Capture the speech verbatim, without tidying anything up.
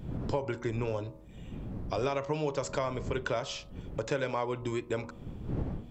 publicly known. A lot of promoters call me for the clash, but tell them I will do it. Them